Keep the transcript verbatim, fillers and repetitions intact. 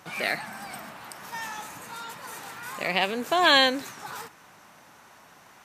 there. They're having fun.